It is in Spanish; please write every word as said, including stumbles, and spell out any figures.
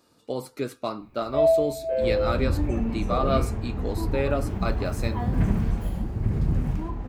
Bosques pantanosos y en áreas cultivadas y costeras adyacentes.